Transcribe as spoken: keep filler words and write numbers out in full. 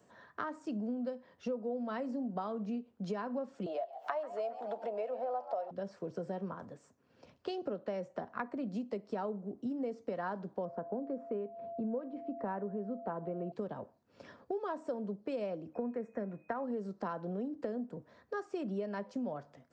A segunda jogou mais um balde de água fria, a exemplo do primeiro relatório das Forças Armadas. Quem protesta acredita que algo inesperado possa acontecer e modificar o resultado eleitoral. Uma ação do P L contestando tal resultado, no entanto, nasceria natimorta.